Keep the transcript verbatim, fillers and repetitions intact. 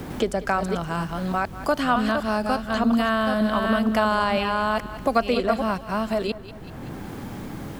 กิจกรรมเหรอคะก็ทำนะคะก็ทำงานออกกำลังกายปกติแล้วค่ะ